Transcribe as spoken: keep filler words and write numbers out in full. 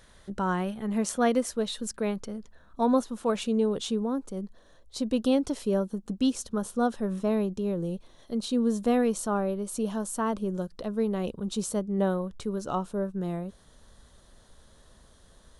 By, and her slightest wish was granted. Almost before she knew what she wanted, she began to feel that the beast must love her very dearly, and she was very sorry to see how sad he looked every night when she said no to his offer of marriage.